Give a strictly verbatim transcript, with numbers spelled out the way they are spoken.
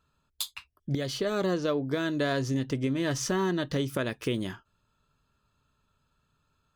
Biashara za Uganda zinategemea sana taifa la Kenya.